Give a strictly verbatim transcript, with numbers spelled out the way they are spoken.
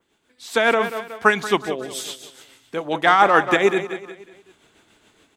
set of principles that will guide our day-to-day